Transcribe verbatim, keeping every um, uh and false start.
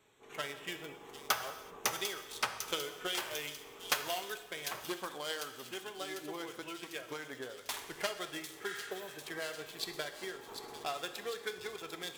Okay, it's using uh, veneers to create a, a longer span. Different layers of different layers of wood glued together. Glued together. To cover the creased spans that you have, that you see back here, uh, that you really couldn't do with a dimensional